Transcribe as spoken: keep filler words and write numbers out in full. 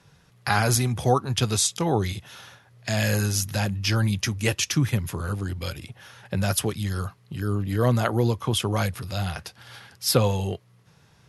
as important to the story as that journey to get to him for everybody. And that's what you're, you're, you're on that roller coaster ride for that. So